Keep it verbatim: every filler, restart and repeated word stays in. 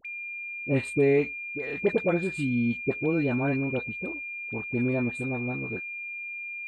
Este, ¿qué te parece si te puedo llamar en un ratito? Porque mira, me están hablando de